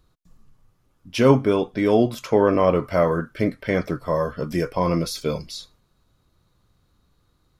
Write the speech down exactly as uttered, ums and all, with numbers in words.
Joe built the old Toronado-powered Pink Panther car of the eponymous films.